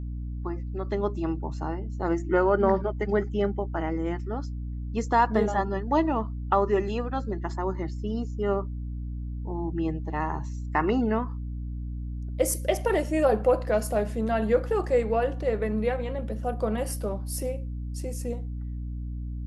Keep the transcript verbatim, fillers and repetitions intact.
pues no tengo tiempo, ¿sabes? ¿Sabes? Luego no, no tengo el tiempo para leerlos. Y estaba pensando en, bueno, audiolibros mientras hago ejercicio o mientras camino. Es, es parecido al podcast al final. Yo creo que igual te vendría bien empezar con esto. Sí, sí, sí.